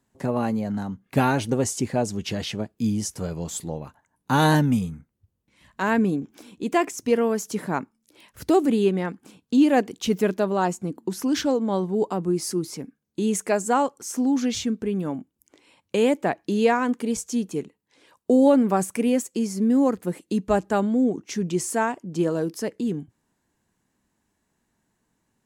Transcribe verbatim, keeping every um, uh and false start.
толкование нам каждого стиха, звучащего из Твоего Слова. Аминь. Аминь. Итак, с первого стиха. «В то время Ирод, четвертовластник, услышал молву об Иисусе и сказал служащим при нем: „Это Иоанн Креститель. Он воскрес из мертвых, и потому чудеса делаются им“».